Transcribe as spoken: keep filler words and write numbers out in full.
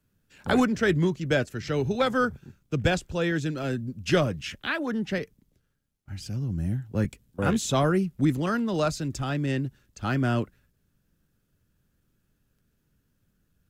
I wouldn't trade Mookie Betts for show. Whoever the best players in uh, Judge, I wouldn't trade Marcelo Mayer. Like, right. I'm sorry. We've learned the lesson time in, time out.